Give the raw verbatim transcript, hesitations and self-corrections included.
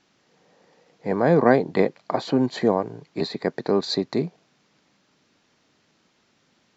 Am I Right that Asuncion IS A Capital City